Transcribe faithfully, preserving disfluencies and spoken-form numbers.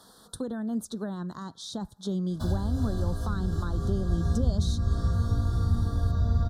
Twitter and Instagram at Chef Jamie Gwang, where you'll find my daily dish.